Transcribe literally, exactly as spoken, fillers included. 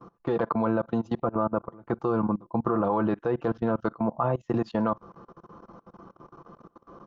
que era como la principal banda por la que todo el mundo compró la boleta y que al final fue como, ay, se lesionó.